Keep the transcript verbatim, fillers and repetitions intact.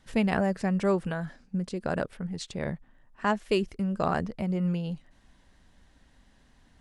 Faina Alexandrovna, Mitya got up from his chair, have faith in God and in me.